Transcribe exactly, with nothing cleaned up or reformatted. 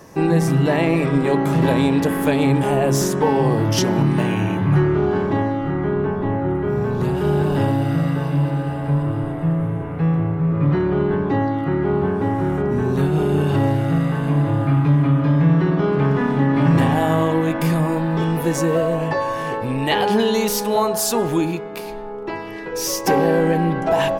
In this lane, your claim to fame has spoiled your name. Love, love. Now we come and visit, at least once a week, staring back